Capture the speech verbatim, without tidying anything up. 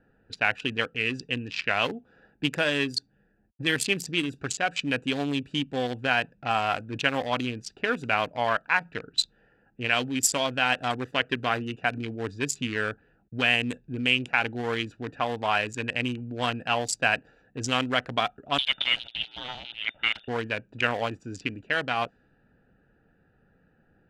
actually there is in the show, because there seems to be this perception that the only people that uh, the general audience cares about are actors. You know, we saw that uh, reflected by the Academy Awards this year when the main categories were televised, and anyone else that is an unrecognized category that the general audience doesn't seem to care about